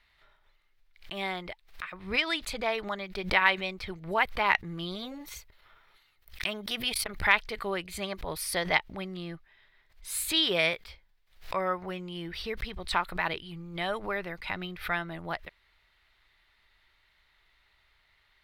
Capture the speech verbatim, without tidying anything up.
And I really today wanted to dive into what that means and give you some practical examples so that when you see it or when you hear people talk about it, you know where they're coming from and what they're